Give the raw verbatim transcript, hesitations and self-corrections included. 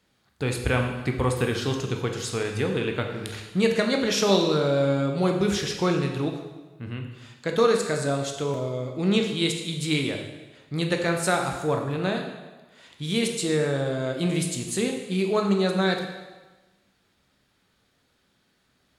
То есть прям ты просто решил, что ты хочешь свое дело, или как? Нет, ко мне пришел э, мой бывший школьный друг, угу. который сказал, что у них есть идея не до конца оформленная, есть э, инвестиции, и он меня знает